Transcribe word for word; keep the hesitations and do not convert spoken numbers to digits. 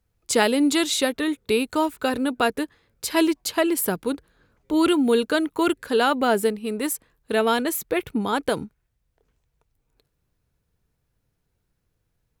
Challenger shuttle take of کرنہٕ پتہٕ چھلہِ چھلہِ سپُد پوٗرٕ ملکن کوٚر خلابازن ہنٛدس روانس پیٹھ ماتم۔